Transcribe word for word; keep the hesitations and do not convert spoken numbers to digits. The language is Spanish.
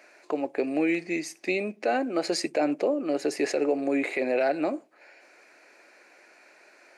como que muy distinta, no sé si tanto, no sé si es algo muy general, ¿no?